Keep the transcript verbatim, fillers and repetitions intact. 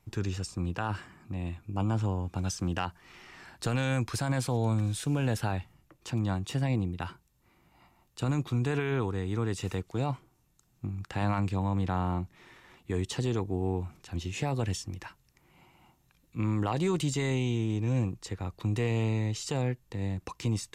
들으셨습니다. 네, 만나서 반갑습니다. 저는 부산에서 온 스물네 살 청년 최상현입니다. 저는 군대를 올해 일월에 제대했고요. 음, 다양한 경험이랑 여유 찾으려고 잠시 휴학을 했습니다. 음, 라디오 디제이는 제가 군대 시절 때 버킷리스트